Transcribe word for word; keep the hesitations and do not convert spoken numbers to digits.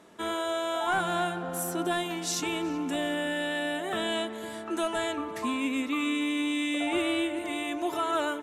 Suda işinde dalen piri muğam